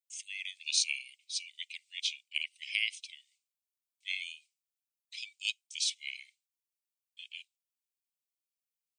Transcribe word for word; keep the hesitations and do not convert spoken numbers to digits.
Frodo, he said, so I can reach it, and if we have to, we'll come up this way. Uh-uh.